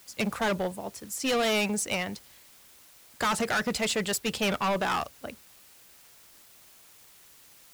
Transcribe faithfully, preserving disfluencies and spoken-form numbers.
incredible vaulted ceilings, and Gothic architecture just became all about like